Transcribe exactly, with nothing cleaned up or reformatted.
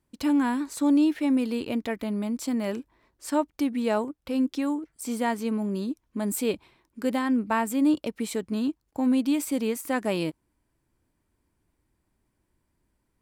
बिथाङा स'नी family entertainment channel, सब टिभिआव thank you Jijaji मुंनि मोनसे गोदान बाजिनै एपिस'डनि कमेडि सिरिज जागायो।